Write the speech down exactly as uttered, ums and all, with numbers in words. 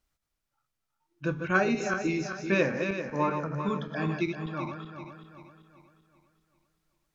The price is fair for a good antique knock.